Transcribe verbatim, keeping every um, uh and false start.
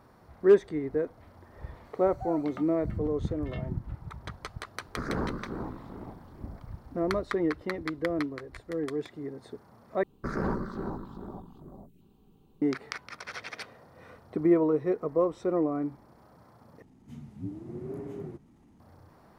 risky. That platform was not below center line. Now, I'm not saying it can't be done, but it's very risky. And it's I to be able to hit above center line